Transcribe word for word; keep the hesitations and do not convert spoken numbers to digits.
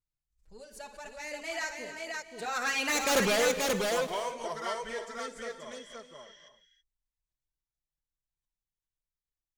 फूल सब पर पैर नहीं राखू नहीं राखू जो हां ना करबे करबे हम ओकरा बेच नहीं सकब